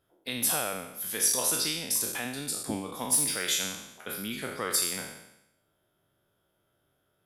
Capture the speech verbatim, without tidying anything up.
In turn, viscosity is dependent upon the concentration of mucoprotein.